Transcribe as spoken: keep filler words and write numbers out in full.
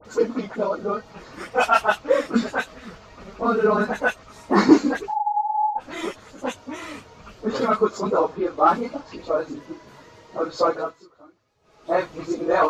Ich geh mal kurz runter auf hier. War hier was? Ich weiß nicht. Aber das war gerade zu krank. Hä, wie sieht denn der aus?